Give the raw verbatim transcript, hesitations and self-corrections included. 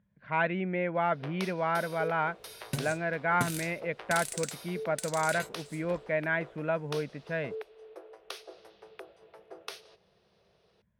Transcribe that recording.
खाड़ी मे वा भीड़ भाड़ वला लंगरगाह मे एकटा छोटकी पतवारक उपयोग कयनाय सुलभ होइत छै